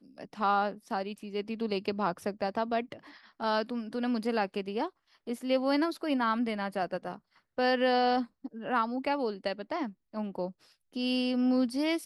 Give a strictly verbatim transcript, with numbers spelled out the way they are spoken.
था, सारी चीजें थी, तू लेके भाग सकता था, बट तुम तूने मुझे लाके दिया, इसलिए वो है ना उसको इनाम देना चाहता था। पर अ, रामू क्या बोलता है पता है उनको, कि मुझे